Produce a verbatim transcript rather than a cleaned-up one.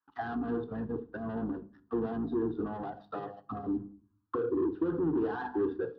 cameras, maybe film and lenses and all that stuff. Um, but it's working with the actors that's